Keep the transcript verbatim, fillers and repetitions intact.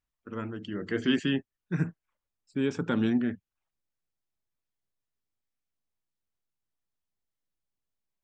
Perdón, me equivoqué. Sí, sí. Sí, ese también que